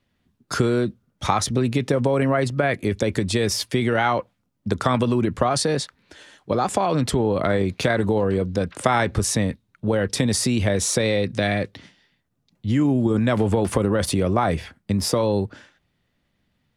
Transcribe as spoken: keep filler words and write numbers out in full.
could possibly get their voting rights back if they could just figure out the convoluted process. Well, I fall into a, a category of the five percent where Tennessee has said that you will never vote for the rest of your life. And so